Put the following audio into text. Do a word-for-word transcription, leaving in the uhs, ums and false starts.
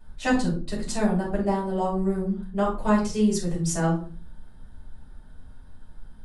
Shattuck took a turn up and down the long room, not quite at ease with himself.